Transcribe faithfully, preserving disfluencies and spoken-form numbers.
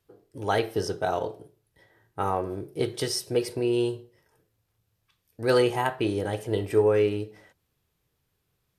life is about. Um, it just makes me really happy, and I can enjoy